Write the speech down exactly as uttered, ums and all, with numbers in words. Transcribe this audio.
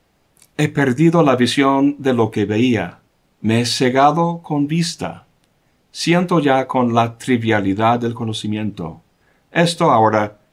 He perdido la visión de lo que veía. Me he cegado con vista. Siento ya con la trivialidad del conocimiento. Esto ahora